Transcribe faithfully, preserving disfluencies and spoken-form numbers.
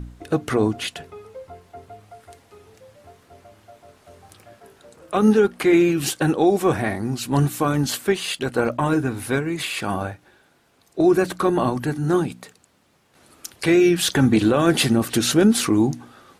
approached. Under caves and overhangs one finds fish that are either very shy or that come out at night. Caves can be large enough to swim through,